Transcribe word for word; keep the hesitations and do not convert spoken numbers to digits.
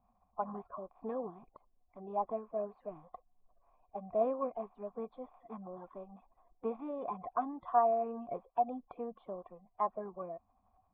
One was called Snow White, and the other Rose Red, and they were as religious and loving, busy and untiring as any two children ever were.